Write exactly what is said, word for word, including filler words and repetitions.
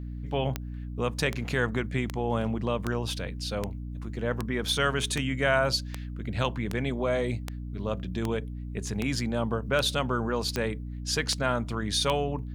people. We love taking care of good people, and we love real estate. So if we could ever be of service to you guys, if we can help you in any way, we'd love to do it. It's an easy number, best number in real estate, six nine three, S O L D.